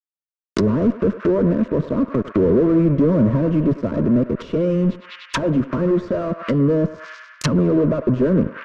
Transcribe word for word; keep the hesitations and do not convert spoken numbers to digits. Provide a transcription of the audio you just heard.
Life before Nashville Software School. What were you doing? How did you decide to make a change? How did you find yourself in this? Tell me a little about the journey.